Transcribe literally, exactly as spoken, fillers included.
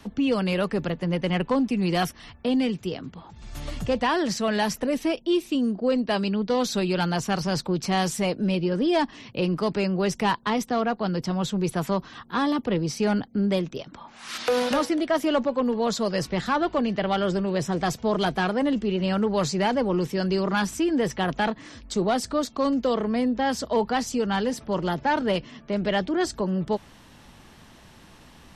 pionero que pretende tener continuidad en el tiempo. ¿Qué tal? Son las trece y cincuenta minutos. Soy Yolanda Sarsa, escuchas eh, Mediodía en COPE en Huesca a esta hora cuando echamos un vistazo a la previsión del tiempo. Nos indica cielo poco nuboso o despejado con intervalos de nubes altas por la tarde. En el Pirineo nubosidad de evolución diurna sin descartar chubascos con tormentas ocasionales por la tarde. Temperaturas con un poco